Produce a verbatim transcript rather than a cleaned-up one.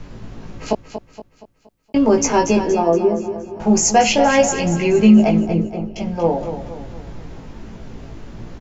It will target lawyers who specialize in building and construction law.